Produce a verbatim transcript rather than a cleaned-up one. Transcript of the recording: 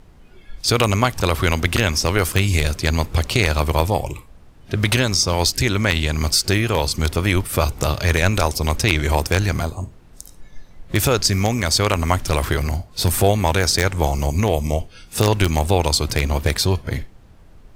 Sådana maktrelationer begränsar vår frihet genom att parkera våra val. Det begränsar oss till och med genom att styra oss mot vad vi uppfattar är det enda alternativ vi har att välja mellan. Vi föds i många sådana maktrelationer som formar de sedvanor, normer, fördomar, vardagsrutiner och växer upp i.